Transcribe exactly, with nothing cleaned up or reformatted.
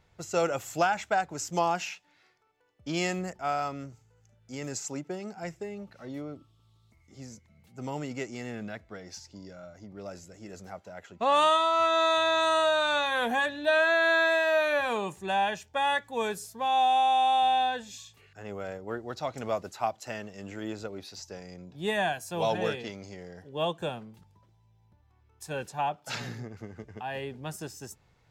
Episode of Flashback with Smosh. Ian, um, Ian is sleeping, I think. Are you? He's the moment you get Ian in a neck brace, he uh, he realizes that he doesn't have to actually. Oh, hello, Flashback with Smosh. Anyway, we're we're talking about the top ten injuries that we've sustained. Yeah, so while hey, working here. Welcome to the top ten. I must have sustained